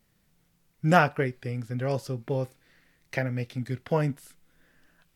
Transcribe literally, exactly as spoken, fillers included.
not great things, and they're also both kind of making good points.